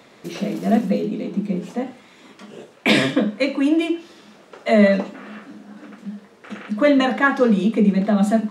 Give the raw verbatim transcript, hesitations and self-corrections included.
di scegliere, vedi le etichette, e quindi eh, quel mercato lì che diventava sempre